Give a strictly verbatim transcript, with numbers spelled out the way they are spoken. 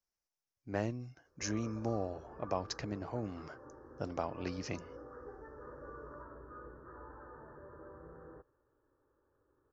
Men dream more about coming home than about leaving.